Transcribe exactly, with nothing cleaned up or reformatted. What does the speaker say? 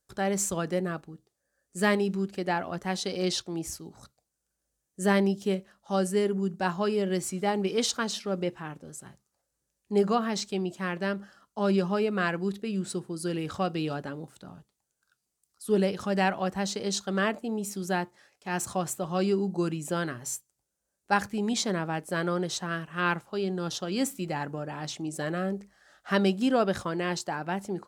دختر ساده نبود. زنی بود که در آتش عشق می‌سوخت. زنی که حاضر بود بهای رسیدن به عشقش را بپردازد. نگاهش که می‌کردم آیه های مربوط به یوسف و زلیخا به یادم افتاد. زلیخا در آتش عشق مردی می‌سوزد که از خواسته های او گریزان است. وقتی می‌شنود زنان شهر حرف‌های ناشایستی درباره اش می‌زنند، همگی را به خانه‌اش دعوت می‌کند